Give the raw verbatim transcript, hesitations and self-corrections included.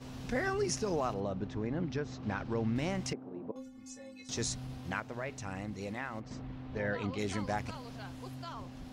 Apparently still a lot of love between them, just not romantically. Both of them saying it's just not the right time. They announced their engagement back in